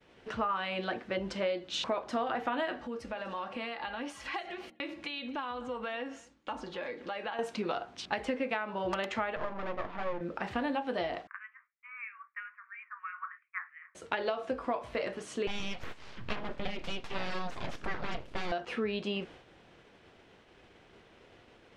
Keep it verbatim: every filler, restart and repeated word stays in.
Klein like vintage crop top. I found it at Portobello Market and I spent fifteen pounds on this. That's a joke, like that is too much. I took a gamble. When I tried it on when I got home, I fell in love with it. And I just knew there was a reason why I wanted to get this. I love the crop fit of the sleeve and the blue details. It's got like the three D